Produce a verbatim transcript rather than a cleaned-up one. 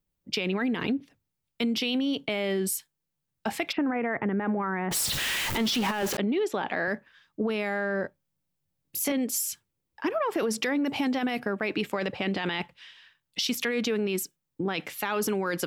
January ninth. And Jamie is a fiction writer and a memoirist. And she has a newsletter where since, I don't know if it was during the pandemic or right before the pandemic, she started doing these like thousand words